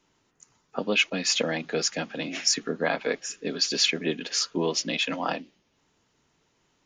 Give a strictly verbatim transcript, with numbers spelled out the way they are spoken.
Published by Steranko's company, Supergraphics, it was distributed to schools nationwide.